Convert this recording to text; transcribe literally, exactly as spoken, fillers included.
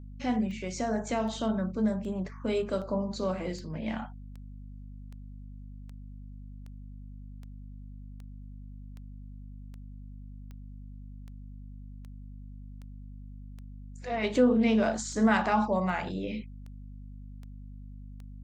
看你学校的教授能不能给你推一个工作，还是怎么样。对，就那个死马当活马医。